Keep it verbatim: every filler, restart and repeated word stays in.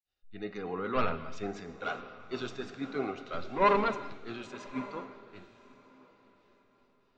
tiene que devolverlo al almacén central. Eso está escrito en nuestras normas, eso está escrito en